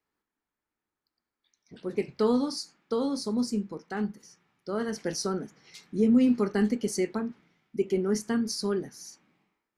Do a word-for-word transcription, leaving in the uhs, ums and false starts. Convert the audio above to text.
Porque todos, todos somos importantes, todas las personas. Y es muy importante que sepan de que no están solas.